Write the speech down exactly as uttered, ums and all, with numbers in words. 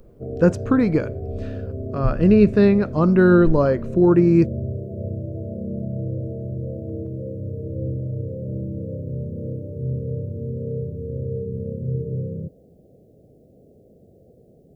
That's pretty good. Uh, anything under like forty,